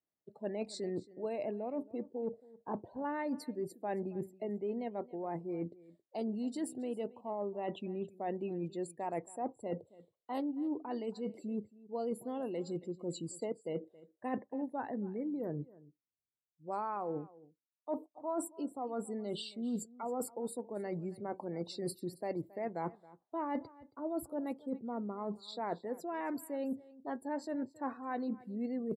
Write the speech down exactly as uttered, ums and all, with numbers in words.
connection where a lot of people apply to these fundings and they never go ahead. And you just made a call that you need funding, you just got accepted. And you allegedly, well, it's not allegedly because you said that, got over a million. Wow. Of course, if I was in the shoes, I was also going to use my connections to study further, but I was going to keep my mouth shut. That's why I'm saying Natasha Thahane Beauty, we